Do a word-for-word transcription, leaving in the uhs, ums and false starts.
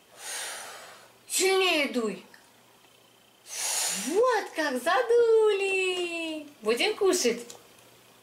Сильнее дуй. Вот как задули. Будем кушать.